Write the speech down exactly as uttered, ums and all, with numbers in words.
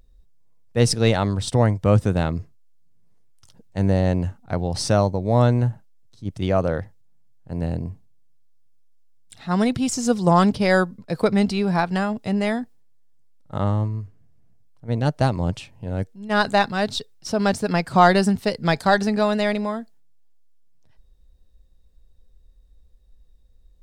basically I'm restoring both of them. And then I will sell the one, keep the other, and then... How many pieces of lawn care equipment do you have now in there? Um, I mean, not that much. You know, like, not that much. So much that my car doesn't fit. My car doesn't go in there anymore.